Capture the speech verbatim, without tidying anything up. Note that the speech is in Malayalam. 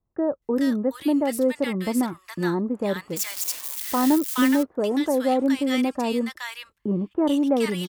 നിങ്ങൾക്ക് ഒരു ഇൻവെസ്റ്റ്മെന്റ് അഡ്വൈസർ ഉണ്ടെന്നാ ഞാൻ വിചാരിച്ചത്. പണം നിങ്ങൾ സ്വയം കൈകാര്യം ചെയ്യുന്ന കാര്യം എനിക്കറിയില്ലായിരുന്നു.